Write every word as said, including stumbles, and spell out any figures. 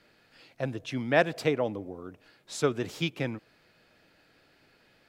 and that you meditate on the Word so that He can